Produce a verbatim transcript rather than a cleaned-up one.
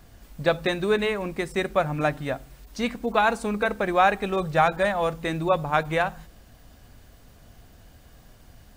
जब तेंदुए ने उनके सिर पर हमला किया। चीख पुकार सुनकर परिवार के लोग जाग गए और तेंदुआ भाग गया।